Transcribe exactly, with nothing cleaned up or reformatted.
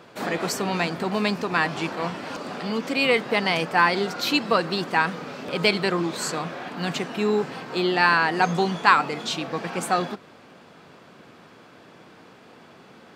Questo momento, un momento magico. Nutrire il pianeta, il cibo è vita ed è il vero lusso. Non c'è più il, la, la bontà del cibo perché è stato tutto